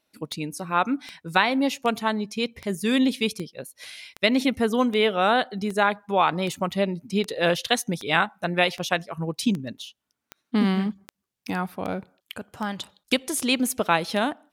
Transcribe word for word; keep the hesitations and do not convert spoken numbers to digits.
Routinen zu haben, weil mir Spontanität persönlich wichtig ist. Wenn ich eine Person wäre, die sagt, boah, nee, Spontanität äh, stresst mich eher, dann wäre ich wahrscheinlich auch ein Routinenmensch. Mhm. Ja, voll. Good point. Gibt es Lebensbereiche,